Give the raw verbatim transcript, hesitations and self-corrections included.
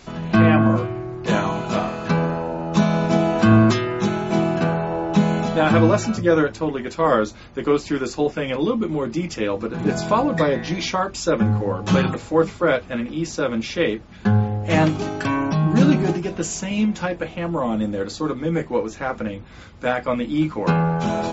hammer down up. Now, I have a lesson together at Totally Guitars that goes through this whole thing in a little bit more detail, but it's followed by a G sharp seven chord played at the fourth fret and an E seven shape, and really good to get the same type of hammer-on in there to sort of mimic what was happening back on the E chord.